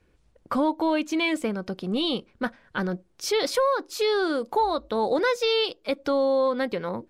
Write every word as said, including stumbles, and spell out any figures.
高校いちねん生の時に、ま、あの、中、小中高と同じ、えっと、なんていうの